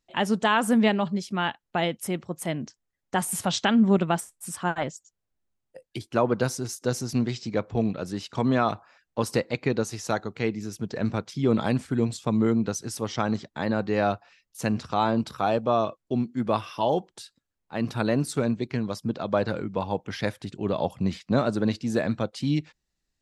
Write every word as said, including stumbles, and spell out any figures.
Also da sind wir noch nicht mal bei zehn Prozent, dass es verstanden wurde, was es heißt. Ich glaube, das ist, das ist ein wichtiger Punkt. Also ich komme ja aus der Ecke, dass ich sage, okay, dieses mit Empathie und Einfühlungsvermögen, das ist wahrscheinlich einer der zentralen Treiber, um überhaupt ein Talent zu entwickeln, was Mitarbeiter überhaupt beschäftigt oder auch nicht. Ne? Also wenn ich diese Empathie